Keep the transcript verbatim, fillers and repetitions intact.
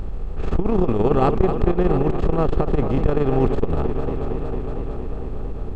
শুরু হলো রাতের ট্রেনের মূর্ছনার সাথে গিটারের মূর্ছনা।